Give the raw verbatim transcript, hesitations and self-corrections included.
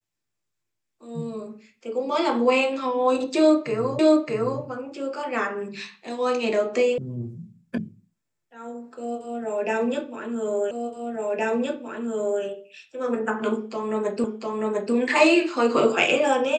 Ừm, thì cũng mới làm quen thôi, chưa kiểu chưa kiểu vẫn chưa có rành. Em ơi, ngày đầu tiên Ừ. đau cơ rồi đau nhức mọi người, cơ rồi đau nhức mọi người. Nhưng mà mình tập được một tuần rồi mình tuần tuần rồi mình cũng thấy hơi khỏe khỏe lên ấy.